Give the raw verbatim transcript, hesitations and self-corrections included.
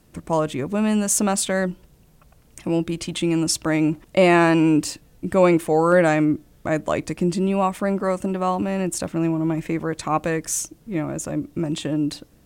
anthropology of women this semester. I won't be teaching in the spring. And going forward, I'm I'd like to continue offering growth and development. It's definitely one of my favorite topics. You know, as I mentioned,